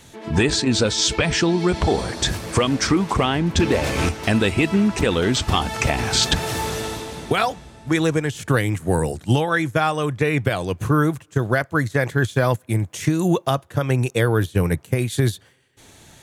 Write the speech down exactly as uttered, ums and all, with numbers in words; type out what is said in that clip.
This is a special report from True Crime Today and the Hidden Killers podcast. Well, we live in a strange world. Lori Vallow Daybell approved to represent herself in two upcoming Arizona cases.